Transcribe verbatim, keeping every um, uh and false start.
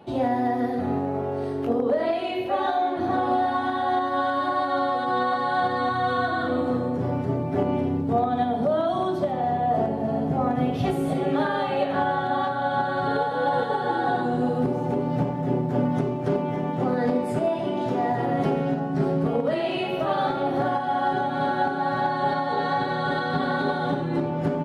Yeah, away from home. Wanna hold you, wanna kiss in my arms. Wanna take you away from home.